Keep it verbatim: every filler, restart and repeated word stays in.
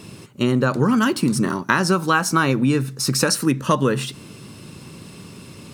And uh, we're on iTunes now. As of last night, we have successfully published